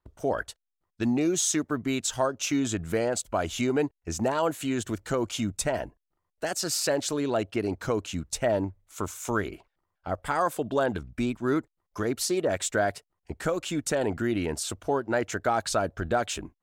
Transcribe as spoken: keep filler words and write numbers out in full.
Port. The new SuperBeets Heart Chews Advanced by Human is now infused with C O Q ten. That's essentially like getting C O Q ten for free. Our powerful blend of beetroot, grapeseed extract, and C O Q ten ingredients support nitric oxide production,